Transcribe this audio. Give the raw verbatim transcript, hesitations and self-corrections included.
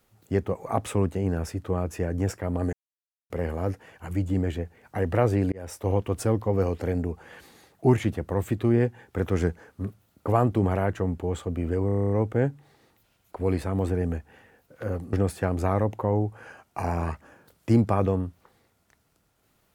Je to absolútne iná situácia. Dneska máme prehľad a vidíme, že aj Brazília z tohoto celkového trendu určite profituje, pretože kvantum hráčom pôsobí v Európe kvôli samozrejme možnostiam zárobkov a tým pádom